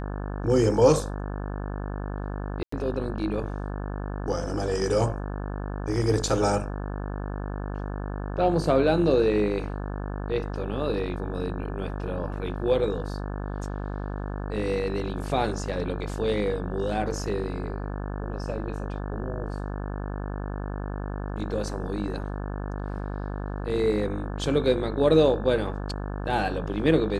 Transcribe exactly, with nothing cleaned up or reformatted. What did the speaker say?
Muy bien, ¿vos? Bien, todo tranquilo. Bueno, me alegro. ¿De qué querés charlar? Estábamos hablando de esto, ¿no? De como de nu- nuestros recuerdos eh, de la infancia, de lo que fue mudarse de Buenos Aires a Chascomús y toda esa movida. Eh, yo lo que me acuerdo, bueno, nada, lo primero que